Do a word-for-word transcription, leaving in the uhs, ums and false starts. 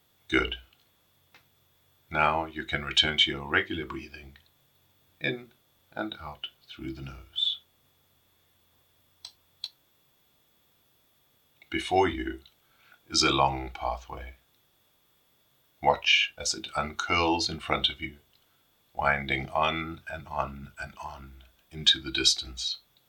Good. Now you can return to your regular breathing, in and out through the nose. Before you is a long pathway. Watch as it uncurls in front of you, winding on and on and on into the distance.